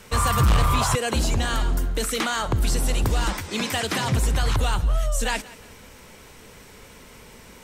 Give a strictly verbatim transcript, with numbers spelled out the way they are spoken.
Pensava que era fixe ser original, pensei mal, fiz a ser igual, imitar o tal para ser tal e qual. Será que